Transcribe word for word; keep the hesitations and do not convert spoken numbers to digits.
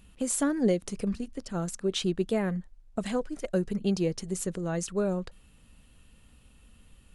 His son lived to complete the task which he began, of helping to open India to the civilized world.